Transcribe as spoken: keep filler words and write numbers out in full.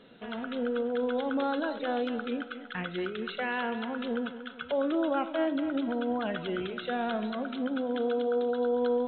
ọmọ ọlọ́jọ́ ìbí àjèyí ṣàmọ́dún olúwafẹ́mi o àjèyí ṣàmọ́dún o.